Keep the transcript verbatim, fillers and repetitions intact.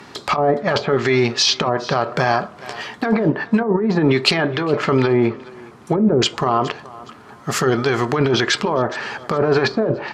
Pi S R V start.bat. Now again, no reason you can't do it from the Windows prompt or for the Windows Explorer, but as I said,